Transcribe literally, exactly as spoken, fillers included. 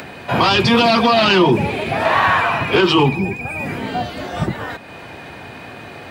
Maitira yakwayo. Ezoku.